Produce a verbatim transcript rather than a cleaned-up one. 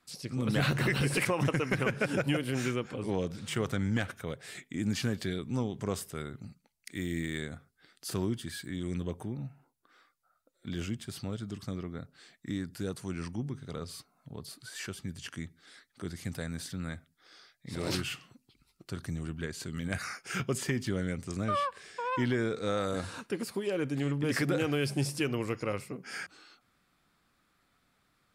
Стекло мягкое. Стекловато прям не очень безопасно. Вот, чего-то мягкого. И начинаете, ну, просто и целуетесь, и вы на боку лежите, смотрите друг на друга. И ты отводишь губы как раз, вот еще с ниточкой какой-то хентайной слюны, и говоришь: только не влюбляйся в меня. Вот все эти моменты, знаешь. Или... Э... Так схуяли ты не влюбляйся когда... в меня, но я с ней стены уже крашу.